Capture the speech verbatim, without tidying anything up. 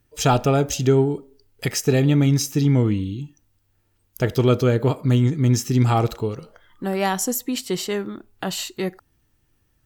přátelé přijdou extrémně mainstreamoví, tak tohle to je jako main, mainstream hardcore. No já se spíš těším, až jak